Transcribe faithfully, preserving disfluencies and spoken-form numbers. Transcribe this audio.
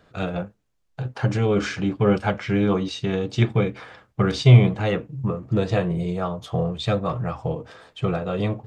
呃，他只有实力，或者他只有一些机会或者幸运，他也不不能像你一样从香港然后就来到英国。